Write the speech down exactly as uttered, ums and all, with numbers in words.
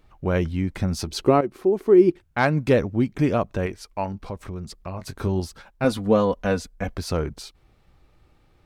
where you can subscribe for free and get weekly updates on Podfluence articles as well as episodes.